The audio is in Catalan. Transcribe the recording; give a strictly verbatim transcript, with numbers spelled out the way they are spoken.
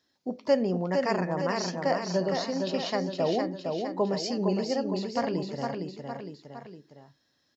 Obtenim una càrrega màssica de dos-cents seixanta-un coma cinc mil·lígrams per litre.